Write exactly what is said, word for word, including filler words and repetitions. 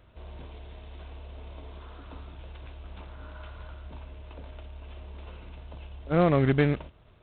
Ano, kdyby